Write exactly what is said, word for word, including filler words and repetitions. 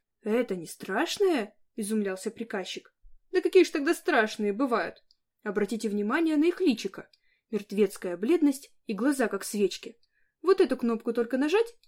«Это не страшное?» — изумлялся приказчик. «Да какие ж тогда страшные бывают? Обратите внимание на их личико. Мертвецкая бледность и глаза как свечки. Вот эту кнопку только нажать,